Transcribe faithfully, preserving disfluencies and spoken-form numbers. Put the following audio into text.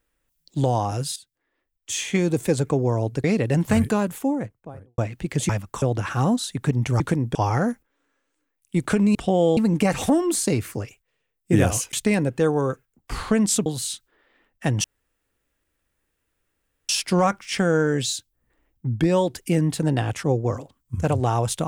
laws to the physical world that created. And thank right. God for it, by right. the way, because you couldn't build a house, you couldn't drive, you couldn't bar, you couldn't even, pull, even get home safely. You yes. know, understand that there were principles and structures built into the natural world mm-hmm. that allow us to